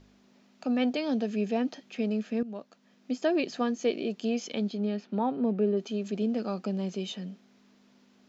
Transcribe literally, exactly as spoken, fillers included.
commenting on the revamped training framework Mister Ritz once said it gives engineers more mobility within the organisation